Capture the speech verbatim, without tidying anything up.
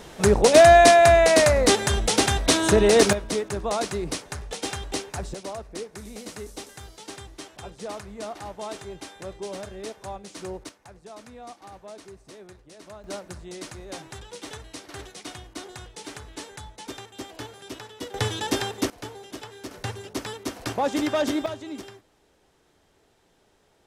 ويخوي سري مبكيت باجي عالشباب في بليزي عالجامية أباجي وقوه الريقة مثلو عالجامية أباجي سيب الجيب هذا بجيكي باجني باجني باجني